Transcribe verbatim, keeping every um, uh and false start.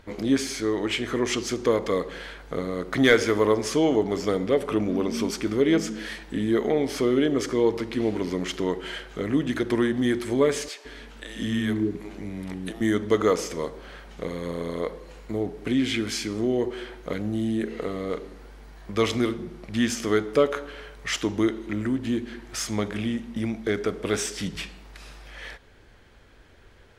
Есть очень хорошая цитата князя Воронцова, мы знаем, да, в Крыму Воронцовский дворец, и он в свое время сказал таким образом, что люди, которые имеют власть и имеют богатство, ну, прежде всего они должны действовать так, чтобы люди смогли им это простить.